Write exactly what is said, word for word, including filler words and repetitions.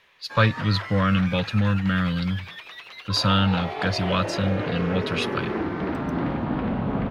Speight was born in Baltimore, Maryland, the son of Gussie Watson and Walter Speight.